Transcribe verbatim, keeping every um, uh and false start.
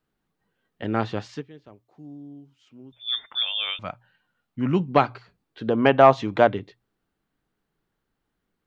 And as you're sipping some cool, smooth, you look back to the medals you've gathered.